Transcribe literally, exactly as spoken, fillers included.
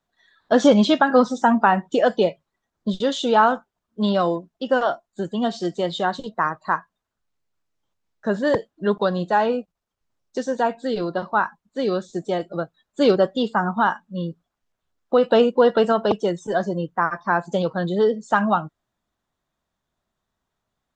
而且你去办公室上班，第二点，你就需要你有一个指定的时间需要去打卡。可是如果你在就是在自由的话，自由的时间不自由的地方的话，你不会被不会被这么被监视，而且你打卡时间有可能就是上网